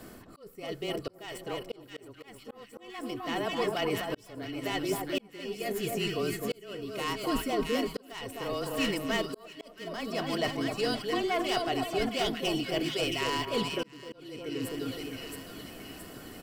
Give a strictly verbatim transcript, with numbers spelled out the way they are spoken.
José Alberto Castro, el Bueno Castro, fue lamentada por varias personalidades, entre ellas sus hijos, Verónica, José Alberto Castro. Sin embargo, lo que más llamó la atención fue la reaparición de Angélica Rivera, el productor de televisión.